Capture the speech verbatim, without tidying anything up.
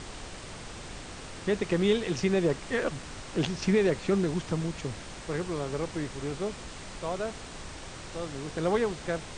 Fíjate que a mí el, el cine de ac- el cine de acción me gusta mucho. Por ejemplo, las de Rápido y Furioso, todas, todas me gustan. La voy a buscar.